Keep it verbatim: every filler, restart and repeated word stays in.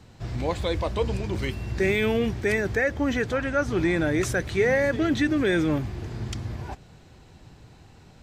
Mostra aí pra todo mundo ver. Tem um, tem até com injetor de gasolina. Esse aqui é bandido mesmo.